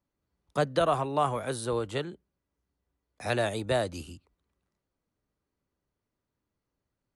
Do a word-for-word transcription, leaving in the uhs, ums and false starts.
قدرها الله عز وجل على عباده.